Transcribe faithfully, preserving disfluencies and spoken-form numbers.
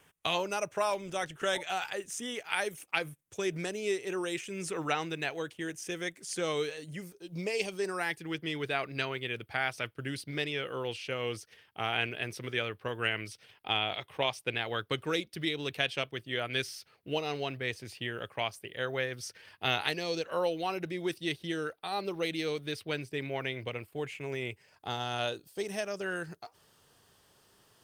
Oh, not a problem, Doctor Craig. Uh, I see. I've I've played many iterations around the network here at Civic, so you may have interacted with me without knowing it in the past. I've produced many of Earl's shows uh, and and some of the other programs uh, across the network. But great to be able to catch up with you on this one-on-one basis here across the airwaves. Uh, I know that Earl wanted to be with you here on the radio this Wednesday morning, but unfortunately, uh, fate had other